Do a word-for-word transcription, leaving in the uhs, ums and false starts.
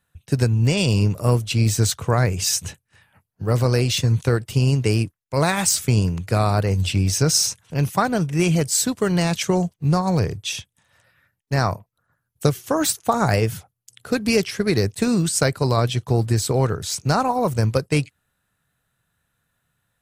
to the name of Jesus Christ. Revelation thirteen, they blasphemed God and Jesus. And finally, they had supernatural knowledge. Now, the first five could be attributed to psychological disorders. Not all of them, but they